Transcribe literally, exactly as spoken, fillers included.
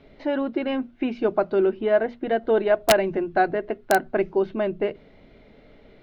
ser útil en fisiopatología respiratoria para intentar detectar precozmente